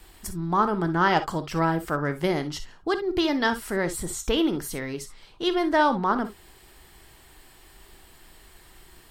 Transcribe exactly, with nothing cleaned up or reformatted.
His monomaniacal drive for revenge wouldn't be enough for a sustaining series, even though mono...